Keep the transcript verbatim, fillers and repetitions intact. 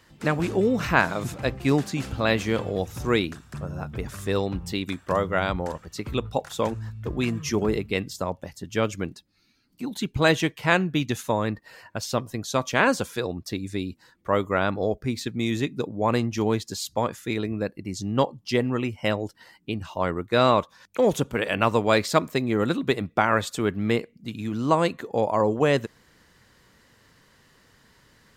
Now, we all have a guilty pleasure or three, whether that be a film, T V program, or a particular pop song that we enjoy against our better judgment. Guilty pleasure can be defined as something such as a film, T V program, or piece of music that one enjoys despite feeling that it is not generally held in high regard. Or to put it another way, something you're a little bit embarrassed to admit that you like or are aware that